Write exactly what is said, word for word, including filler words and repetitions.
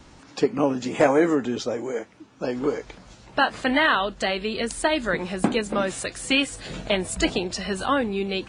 technology, however it is they work, they work. But for now, Davey is savouring his Gizmo success and sticking to his own unique